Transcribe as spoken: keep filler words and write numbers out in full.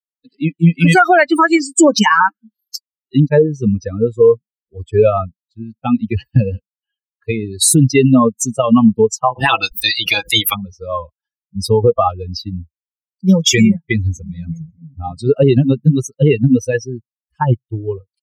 因因可是后来就发现是作假。应该是怎么讲？就是说，我觉得啊，就是当一个人可以瞬间哦制造那么多钞票的一个地方的时候，你说会把人性扭曲变成什么样子？嗯嗯、啊？就是而且那个那个是，而且那个实在是太多了。